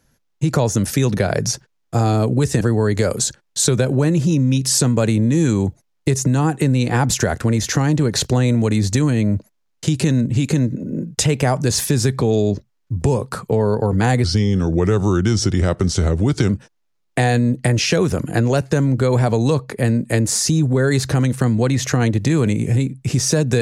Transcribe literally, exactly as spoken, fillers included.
he calls them field guides, uh, with him everywhere he goes. So that when he meets somebody new, it's not in the abstract. When he's trying to explain what he's doing, he can he can take out this physical book or or magazine or whatever it is that he happens to have with him and and show them and let them go have a look and and see where he's coming from, what he's trying to do. And he he, he said that